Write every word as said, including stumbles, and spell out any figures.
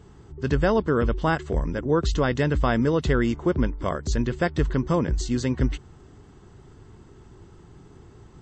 The developer of a platform that works to identify military equipment parts and defective components using computer